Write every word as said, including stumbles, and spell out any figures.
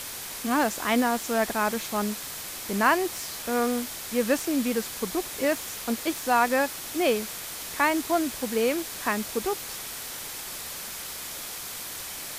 Ja, das eine hast du ja gerade schon genannt. Ähm, wir wissen, wie das Produkt ist und ich sage, nee, kein Kundenproblem, kein Produkt.